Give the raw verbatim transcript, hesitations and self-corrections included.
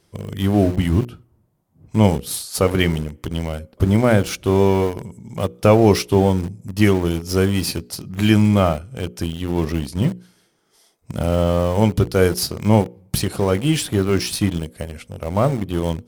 его убьют. Ну, со временем понимает. Понимает, что от того, что он делает, зависит длина этой его жизни. Он пытается, ну, психологически это очень сильный, конечно, роман, где он